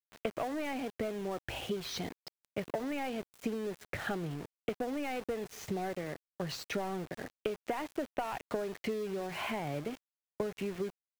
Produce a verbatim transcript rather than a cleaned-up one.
if only I had been more patient, if only I had seen this coming, if only I had been smarter or stronger. If that's the thought going through your head, or if you've